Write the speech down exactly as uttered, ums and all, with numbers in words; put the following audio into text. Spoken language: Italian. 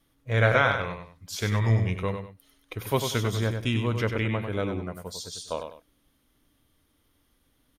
Era raro, se non unico, che fosse così attivo già prima che la luna fosse storta.